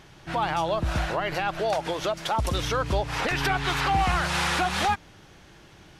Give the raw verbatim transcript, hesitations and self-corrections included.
By Haula, right half wall goes up top of the circle. His shot to score. The